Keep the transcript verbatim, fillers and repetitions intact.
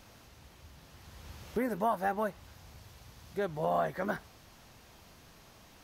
Bring the ball, fat boy. Good boy. Come on.